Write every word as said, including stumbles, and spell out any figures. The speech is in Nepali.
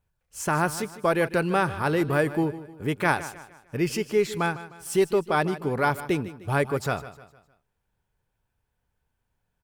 साहसिक पर्यटनमा हालै भएको विकास ऋषिकेशमा सेतो पानीको राफ्टिङ भएको छ।